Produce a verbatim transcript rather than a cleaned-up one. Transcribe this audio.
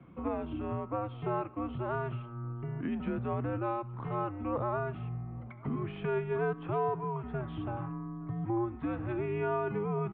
بشر بشر گذشت اینجا داره لبخند و عشق گوشه تابوت سر مونده هی آلود